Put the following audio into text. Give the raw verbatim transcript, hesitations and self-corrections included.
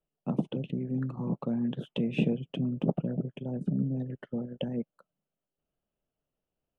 After leaving Hawkeye and Stacia returned to private life and married Roy Dyke.